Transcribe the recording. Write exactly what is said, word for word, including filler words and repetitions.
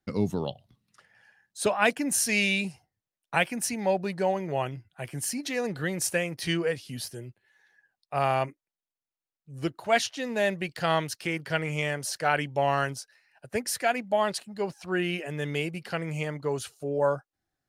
overall. So I can see, I can see Mobley going one. I can see Jalen Green staying two at Houston. Um, the question then becomes Cade Cunningham, Scotty Barnes. I think Scotty Barnes can go three, and then maybe Cunningham goes four.